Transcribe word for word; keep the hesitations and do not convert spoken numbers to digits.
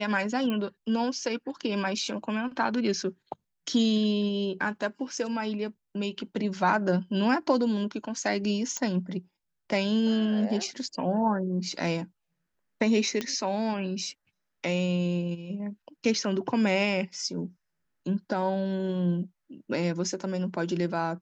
é mais ainda. Não sei porquê, mas tinham comentado isso. Que até por ser uma ilha meio que privada, não é todo mundo que consegue ir sempre. Tem É? restrições, é. Tem restrições, é, questão do comércio. Então, é, você também não pode levar